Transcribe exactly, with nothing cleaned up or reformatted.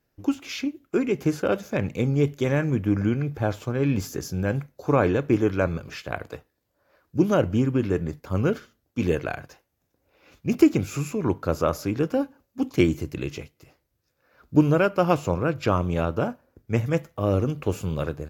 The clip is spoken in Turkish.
dokuz kişi öyle tesadüfen Emniyet Genel Müdürlüğü'nün personel listesinden kurayla belirlenmemişlerdi. Bunlar birbirlerini tanır, bilirlerdi. Nitekim Susurluk kazasıyla da bu teyit edilecekti. Bunlara daha sonra camiada Mehmet Ağar'ın tosunları denir.